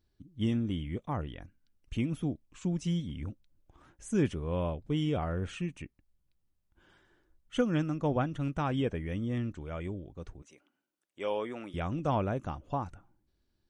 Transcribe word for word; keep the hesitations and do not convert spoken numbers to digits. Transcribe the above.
因利于二言，平素枢机以用，四者微而失之。圣人能够完成大业的原因主要有五个途径，有用阳道来感化的，